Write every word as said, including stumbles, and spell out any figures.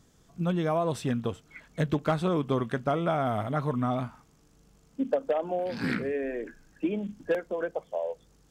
no llegaba a doscientos. En tu caso, doctor, ¿qué tal la, la jornada? Y pasamos eh, sin ser sobrepasados.